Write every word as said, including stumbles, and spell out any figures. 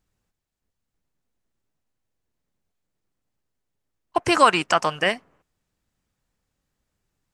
커피거리 있다던데?